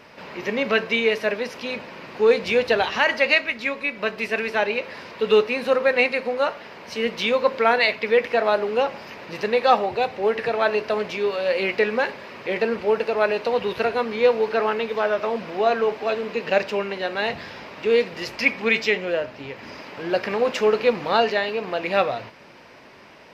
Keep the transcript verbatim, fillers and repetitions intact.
इतनी भद्दी है सर्विस की, कोई जियो चला, हर जगह पे जियो की भद्दी सर्विस आ रही है। तो दो तीन सौ रुपये नहीं देखूंगा, सीधे जियो का प्लान एक्टिवेट करवा लूँगा, जितने का होगा पोर्ट करवा लेता हूँ जियो एयरटेल में, एयरटेल में पोर्ट करवा लेता हूँ। दूसरा काम ये, वो करवाने के बाद आता हूँ बुआ लोग को आज उनके घर छोड़ने जाना है, जो एक डिस्ट्रिक्ट पूरी चेंज हो जाती है। लखनऊ छोड़ के माल जाएंगे मलिहाबाद।